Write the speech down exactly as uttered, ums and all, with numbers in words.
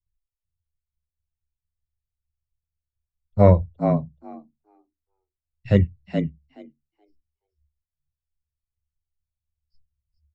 اه اه. حلو حلو.